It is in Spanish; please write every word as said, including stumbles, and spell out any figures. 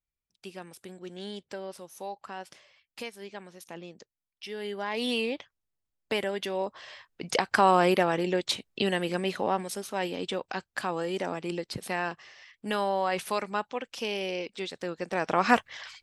digamos, pingüinitos o focas, que eso, digamos, está lindo. Yo iba a ir, pero yo ya acababa de ir a Bariloche y una amiga me dijo, vamos a Ushuaia y yo acabo de ir a Bariloche, o sea, no hay forma porque yo ya tengo que entrar a trabajar.